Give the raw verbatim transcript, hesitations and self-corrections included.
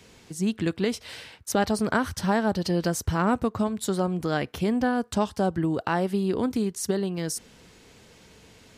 Sie glücklich. zweitausendacht heiratete das Paar, bekommt zusammen drei Kinder, Tochter Blue Ivy und die Zwillinge